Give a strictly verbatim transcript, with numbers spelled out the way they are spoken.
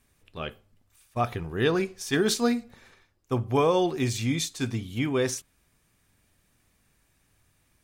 Like, fucking really? Seriously? The world is used to the U S